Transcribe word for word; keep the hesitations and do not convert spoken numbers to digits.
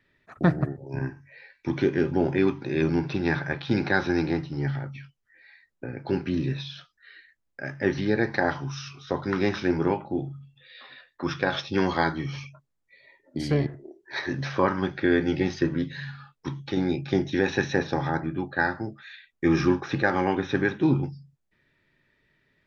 Eh, Porque, eh, bom, eu, eu não tinha, aqui em casa ninguém tinha rádio, eh, com pilhas. Eh, Havia era carros, só que ninguém se lembrou que, o- que os carros tinham rádios. E Sim. de forma que ninguém sabia, porque quem, quem tivesse acesso ao rádio do carro, eu juro que ficava logo a saber tudo.